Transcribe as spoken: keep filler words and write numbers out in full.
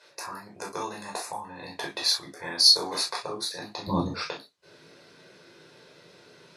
Time, the building had fallen into disrepair, so was closed and demolished.